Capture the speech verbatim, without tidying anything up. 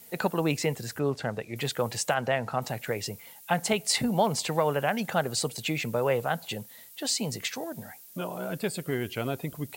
a couple of weeks into the school term that you're just going to stand down contact tracing and take two months to roll out any kind of a substitution by way of antigen just seems extraordinary. No, I disagree with John. I think we